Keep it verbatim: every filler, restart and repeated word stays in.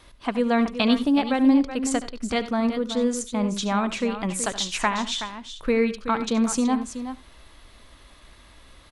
Have you learned anything at Redmond except dead languages and geometry and such trash? Queried Aunt Jamesina.